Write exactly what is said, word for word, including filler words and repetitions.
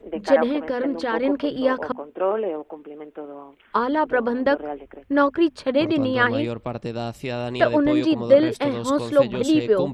जॾहिं कर्मचारियुनि खे इहा आला प्रबंधक नौकरी छॾे ॾिनी आहे त उन्हनि जी दिलि ऐं हौसलो भॼी पियो